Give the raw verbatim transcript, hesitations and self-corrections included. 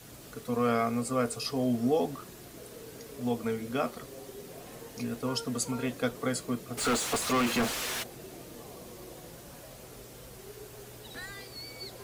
которое называется шоу-влог, влог-навигатор, для того, чтобы смотреть, как происходит процесс постройки